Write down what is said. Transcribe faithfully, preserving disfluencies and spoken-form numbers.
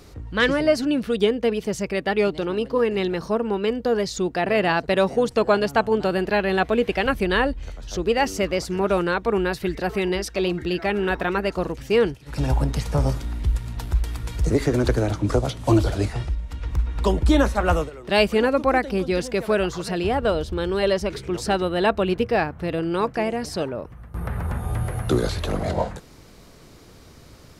Manuel es un influyente vicesecretario autonómico en el mejor momento de su carrera, pero justo cuando está a punto de entrar en la política nacional, su vida se desmorona por unas filtraciones que le implican una trama de corrupción. Que me lo cuentes todo. ¿Te dije que no te quedaras con pruebas o no te lo dije? ¿Con quién has hablado de lo... Traicionado por aquellos que fueron sus aliados, Manuel es expulsado de la política, pero no caerá solo. Tú hubieras hecho lo mismo.